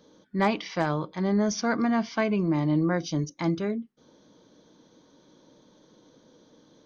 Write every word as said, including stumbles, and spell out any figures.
Night fell, and an assortment of fighting men and merchants entered